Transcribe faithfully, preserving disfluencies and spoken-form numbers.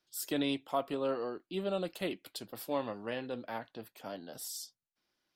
Skinny, popular, or even on a cape to perform a random act of kindness.